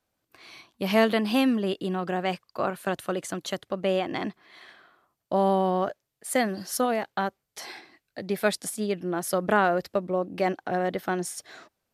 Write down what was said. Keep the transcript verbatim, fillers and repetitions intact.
Jag höll den hemlig i några veckor för att få liksom kött på benen. Och sen såg jag att de första sidorna såg bra ut på bloggen. Det fanns